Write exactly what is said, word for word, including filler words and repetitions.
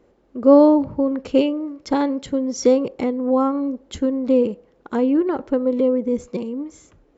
Goh Hood Keng Chan Chun Sing and Wang Chunde Are YOU not familiar with These Names